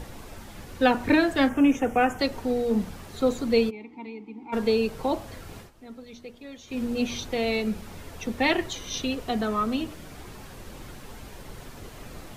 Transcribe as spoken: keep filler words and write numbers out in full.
La prânz mi-am pus niște paste cu sosul de ieri, care e din ardei copt. Mi-am pus niște kill și niște ciuperci și edamame.